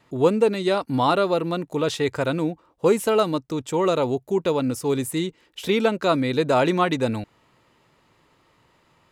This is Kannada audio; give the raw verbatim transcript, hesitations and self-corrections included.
ಒಂದನೆಯ ಮಾರವರ್ಮನ್ ಕುಲಶೇಖರನು ಹೊಯ್ಸಳ ಮತ್ತು ಚೋಳರ ಒಕ್ಕೂಟವನ್ನು ಸೋಲಿಸಿ ಶ್ರೀಲಂಕಾ ಮೇಲೆ ದಾಳಿ ಮಾಡಿದನು.